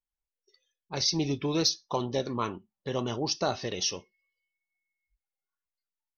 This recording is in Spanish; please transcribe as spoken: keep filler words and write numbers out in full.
Hay similitudes con Dead Man, pero me gusta hacer eso.